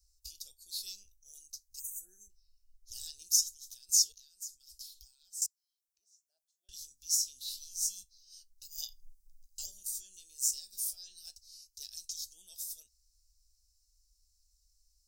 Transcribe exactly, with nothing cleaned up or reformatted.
Peter Cushing und der Film, ja, nimmt sich nicht ganz so ernst, macht Spaß, ist natürlich ein bisschen cheesy, aber auch ein Film, der mir sehr gefallen hat, der eigentlich nur noch von